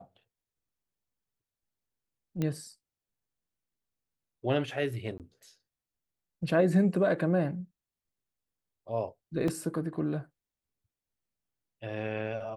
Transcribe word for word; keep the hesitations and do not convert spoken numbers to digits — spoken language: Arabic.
يس. وانا مش عايز هنت. مش عايز هنت بقى كمان؟ اه ده ايه الثقة دي كلها؟ آه،